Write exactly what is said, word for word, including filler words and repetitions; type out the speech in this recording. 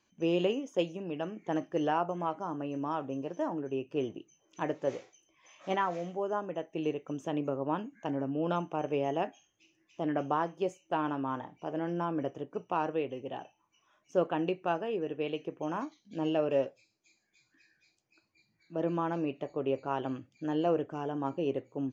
வேலை செய்யும் இடம் தனக்கு லாபமாக அமையுமா அப்படிங்கிறது அவங்களுடைய கேள்வி. அடுத்தது, ஏன்னா ஒம்போதாம் இடத்தில் இருக்கும் சனி பகவான் தன்னோட மூணாம் பார்வையால் தன்னோட பாக்கியஸ்தானமான பதினொன்றாம் இடத்திற்கு பார்வையிடுகிறார். ஸோ கண்டிப்பாக இவர் வேலைக்கு போனால் நல்ல ஒரு வருமானம் ஈட்டக்கூடிய காலம், நல்ல ஒரு காலமாக இருக்கும்